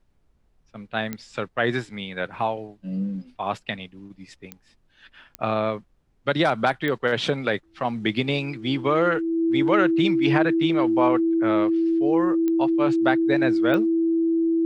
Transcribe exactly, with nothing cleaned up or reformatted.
sometimes surprises me that how mm. fast can he do these things. Uh, but yeah, back to your question, like from beginning, we were we were a team. We had a team of about uh, four of us back then as well.